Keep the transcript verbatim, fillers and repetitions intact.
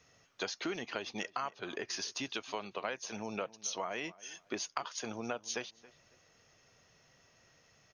Das Königreich Neapel existierte von dreizehnhundertzwei bis achtzehnhundertsechzig.